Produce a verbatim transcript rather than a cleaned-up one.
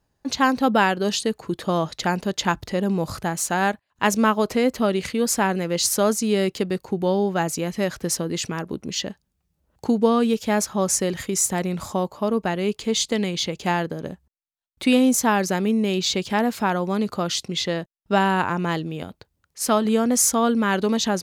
چند تا برداشت کوتاه، چند تا چپتر مختصر از مقاطع تاریخی و سرنوشت سازیه که به کوبا و وضعیت اقتصادیش مربوط میشه. کوبا یکی از حاصلخیزترین خاک‌ها رو برای کشت نیشکر داره. توی این سرزمین نیشکر فراوانی کاشت میشه و عمل میاد. سالیان سال مردمش از